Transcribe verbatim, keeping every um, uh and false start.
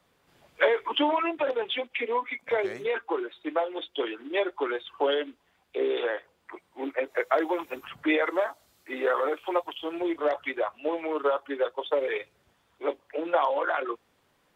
Eh, tuvo una intervención quirúrgica okay. el miércoles, si mal no estoy. El miércoles fue eh, un, eh, algo en, en su pierna y la verdad fue una cuestión muy rápida, muy, muy rápida, cosa de una hora, lo